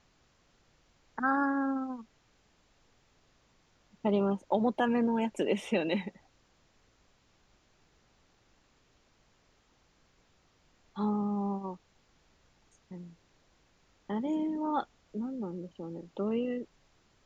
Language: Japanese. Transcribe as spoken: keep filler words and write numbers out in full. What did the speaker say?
ああ、わかります。重ためのやつですよね。ああ、確かに。あれは何なんでしょうね。どういう